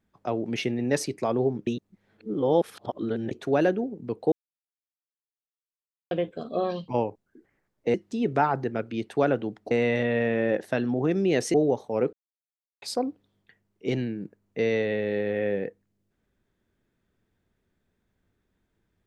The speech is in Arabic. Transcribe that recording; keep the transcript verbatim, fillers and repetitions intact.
او مش ان الناس يطلع لهم ايه لافه لان اتولدوا بقوه خارقة اه اه دي بعد ما بيتولدوا بقوة. آه فالمهم يا سيدي قوه خارقه يحصل ان آه